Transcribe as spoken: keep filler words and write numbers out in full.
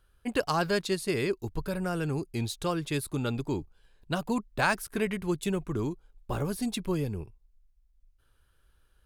Current ఆదా చేసే ఉపకరణాలను ఇన్స్టాల్ చేసుకున్నందుకు నాకు టాక్స్ క్రెడిట్ వచ్చినప్పుడు పరవశించిపోయాను.